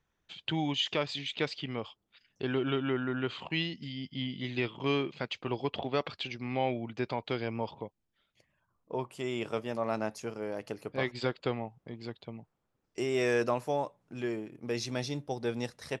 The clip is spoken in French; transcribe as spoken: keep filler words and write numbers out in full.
tout jusqu'à jusqu'à ce qu'il meure. Et le, le, le, le le fruit, il, il, il est re... enfin, tu peux le retrouver à partir du moment où le détenteur est mort, quoi. Ok, il revient dans la nature euh, à quelque part. Exactement, exactement. Et euh, dans le fond, le, ben, j'imagine pour devenir très